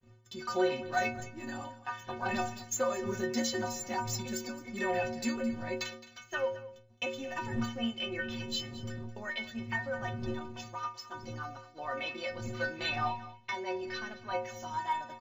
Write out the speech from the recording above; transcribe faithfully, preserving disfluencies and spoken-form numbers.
you clean, right? You know, I know. So with additional steps, you just don't, you don't have to do any, right? So if you've ever cleaned in your kitchen, or if you've ever, like, you know, dropped something on the floor, maybe it was the mail, and then you kind of like saw it out of the